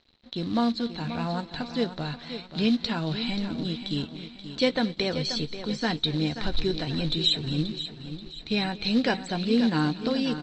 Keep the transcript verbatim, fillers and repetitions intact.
ki mangzu ta rawan takzui ba lin tao hen ni ki jedam bewa shik kusan dime papkyu da yen ri shuyin. Tiang tenggap zamling na toyi